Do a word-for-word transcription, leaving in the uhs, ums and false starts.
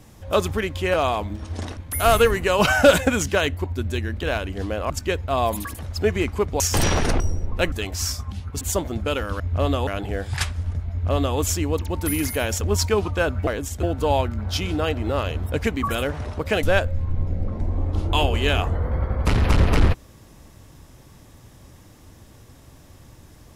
That was a pretty kid. Um, oh, there we go. This guy equipped a digger. Get out of here, man. Let's get, um, let's maybe equip that thinks. There's something better. I don't know around here. I don't know. Let's see. What what do these guys say? Let's go with that. It's the old dog G ninety-nine. That could be better. What kind of that? Oh, yeah.